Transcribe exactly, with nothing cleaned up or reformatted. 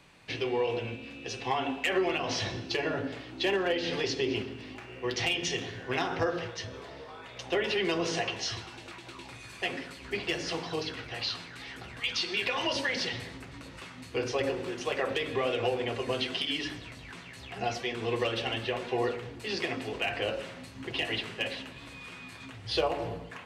to the world, and is upon everyone else, gener generationally speaking. We're tainted. We're not perfect. thirty-three milliseconds. Think we can get so close to perfection. Reach it. We can almost reach it. But it's like a, it's like our big brother holding up a bunch of keys, and us being the little brother trying to jump for it. He's just gonna pull it back up. We can't reach perfection. So